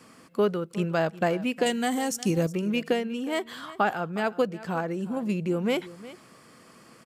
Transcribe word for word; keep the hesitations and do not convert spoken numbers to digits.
को दो तीन बार अप्लाई भी करना है, उसकी रबिंग भी करनी है। और अब मैं आपको दिखा रही हूँ वीडियो में